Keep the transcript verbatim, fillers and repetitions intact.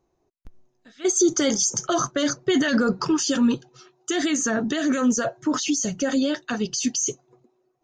Récitaliste hors pair, pédagogue confirmée, Teresa Berganza poursuit sa carrière avec succès.